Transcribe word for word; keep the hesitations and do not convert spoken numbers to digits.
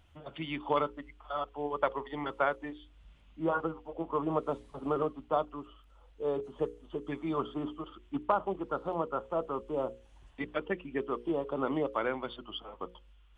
να φύγει η χώρα τελικά από τα προβλήματά της. Οι άνθρωποι που έχουν προβλήματα στην καθημερινότητά τους, ε, της, της επιβίωσής τους. Υπάρχουν και τα θέματα αυτά τα οποία είπατε και για τα οποία έκανα μία παρέμβαση το Σάββατο.